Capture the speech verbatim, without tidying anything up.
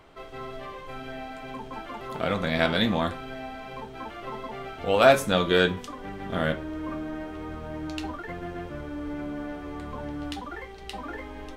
I don't think I have any more. Well, that's no good. Alright.